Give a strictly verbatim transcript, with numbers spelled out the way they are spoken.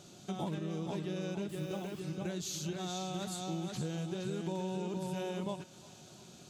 ما گرفتم رشته از او که دل برد ما